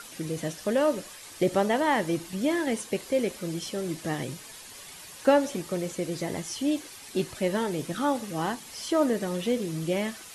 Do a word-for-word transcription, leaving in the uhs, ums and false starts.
tous les astrologues, les Pandavas avaient bien respecté les conditions du pari. Comme s'ils connaissaient déjà la suite, il prévint les grands rois sur le danger d'une guerre